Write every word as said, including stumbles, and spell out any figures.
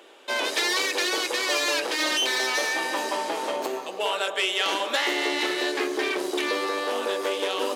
I wanna be your man.